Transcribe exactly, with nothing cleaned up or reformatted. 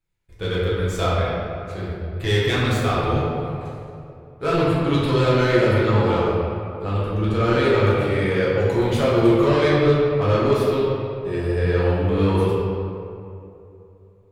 Verrebbe pensare. Sì. Che, che anno è stato? L'anno più brutto della mia vita fino ad ora. L'anno più brutto della mia vita perché ho cominciato col Covid ad agosto e ho avuto